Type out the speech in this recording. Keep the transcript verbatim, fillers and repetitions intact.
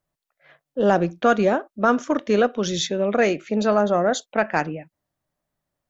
La victòria va enfortir la posició del rei, fins aleshores precària.